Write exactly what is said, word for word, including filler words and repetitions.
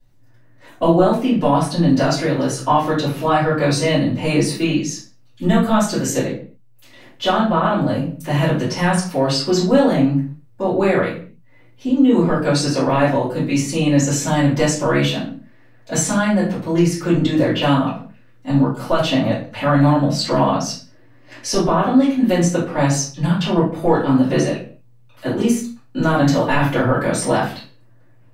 A wealthy Boston industrialist offered to fly Hurkos in and pay his fees. No cost to the city. John Bottomley, the head of the task force, was willing, but wary. He knew Hurkos' arrival could be seen as a sign of desperation, a sign that the police couldn't do their job and were clutching at paranormal straws. So Bottomley convinced the press not to report on the visit, at least not until after Hurkos left.